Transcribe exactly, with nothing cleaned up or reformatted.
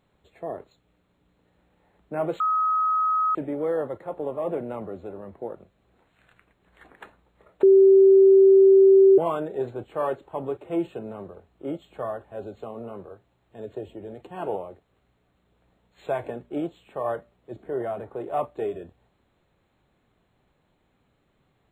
charts. Now the should beware of a couple of other numbers that are important. One is the chart's publication number. Each chart has its own number, and it's issued in a catalog. Second, each chart is periodically updated.